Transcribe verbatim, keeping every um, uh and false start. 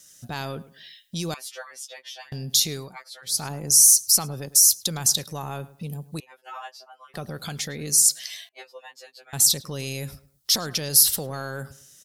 about U S jurisdiction to exercise some of its domestic law. You know, we have not, unlike other countries, implemented domestically charges for